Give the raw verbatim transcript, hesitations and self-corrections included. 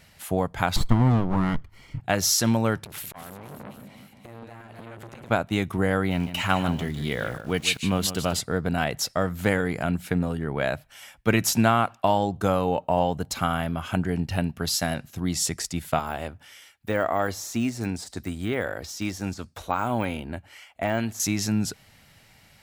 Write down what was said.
for pastoral work as similar to farming, in that you have to think about the agrarian calendar year, which most of us urbanites are very unfamiliar with. But it's not all go all the time, one hundred ten percent, three sixty-five. There are seasons to the year, seasons of plowing and seasons